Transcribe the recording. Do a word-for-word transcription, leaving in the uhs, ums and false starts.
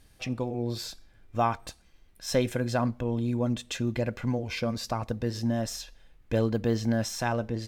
goals that, say, for example, you want to get a promotion, start a business, build a business, sell a business,